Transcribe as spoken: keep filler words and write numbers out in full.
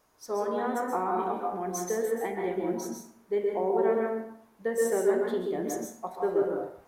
Sonya's army of monsters and demons then overrun the seven kingdoms of the world.